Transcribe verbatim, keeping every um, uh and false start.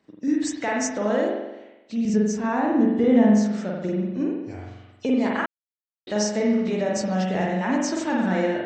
übst ganz doll, diese Zahlen mit Bildern zu verbinden. Ja. In der Art, dass wenn du dir dann zum Beispiel eine lange Ziffernreihe